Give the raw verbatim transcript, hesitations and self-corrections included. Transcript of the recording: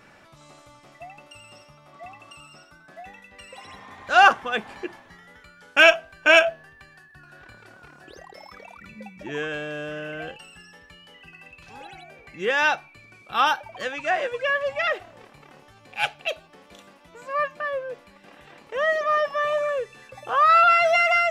Oh my god! Yeah. Yep. Ah, oh, here we go, here we go, here we go. This is my favorite. This is my favorite. Oh my god,